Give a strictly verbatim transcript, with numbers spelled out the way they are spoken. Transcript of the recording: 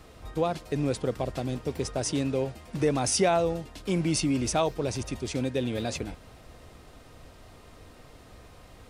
En nuestro departamento, que está siendo demasiado invisibilizado por las instituciones del nivel nacional.